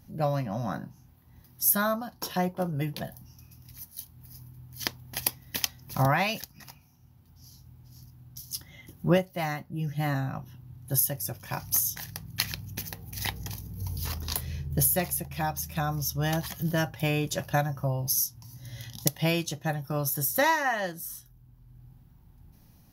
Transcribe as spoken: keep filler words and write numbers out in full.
going on. Some type of movement. All right. With that, you have the Six of Cups. The Six of Cups comes with the Page of Pentacles. The Page of Pentacles that says,